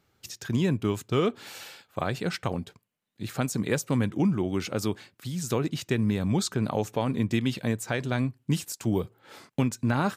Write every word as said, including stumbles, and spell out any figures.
trainieren dürfte, war ich erstaunt. Ich fand es im ersten Moment unlogisch. Also wie soll ich denn mehr Muskeln aufbauen, indem ich eine Zeit lang nichts tue? Und nach